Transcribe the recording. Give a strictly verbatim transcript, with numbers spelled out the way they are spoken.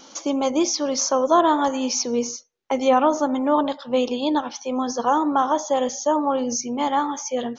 Timmad-is ur yessaweḍ ara ad yiswis, ad yerreẓ amennuɣ n Iqbayliyen ɣef timmuzɣa ma ɣas ar ass-a ur yegzim ara asirem.